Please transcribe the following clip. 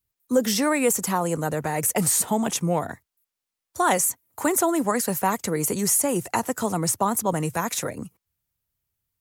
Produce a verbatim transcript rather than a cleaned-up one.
luxurious Italian leather bags, and so much more. Plus, Quince only works with factories that use safe, ethical, and responsible manufacturing.